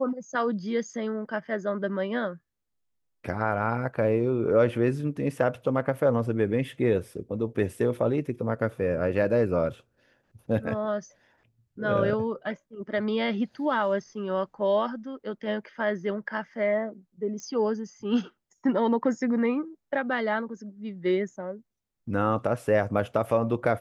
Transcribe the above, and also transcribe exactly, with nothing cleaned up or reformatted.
começar o dia sem um cafezão da manhã? Caraca, eu, eu às vezes não tenho esse hábito de tomar café, não, sabia? Bem esqueço. Quando eu percebo, eu falei, tem que tomar café. Aí já é dez horas. Nossa, não, É. eu, assim, pra mim é ritual, assim, eu acordo, eu tenho que fazer um café delicioso, assim, senão eu não consigo nem trabalhar, não consigo viver, sabe? Não, tá certo. Mas tu tá falando do café.